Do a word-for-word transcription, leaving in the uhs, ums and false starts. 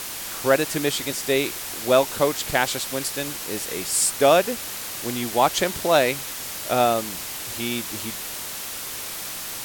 Credit to Michigan State. Well coached. Cassius Winston is a stud. When you watch him play, um, he he